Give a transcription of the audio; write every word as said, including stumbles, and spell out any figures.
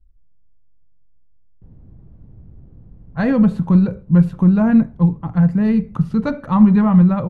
ايوه بس كل بس كلها ن- هتلاقي قصتك عمرو دياب عامل لها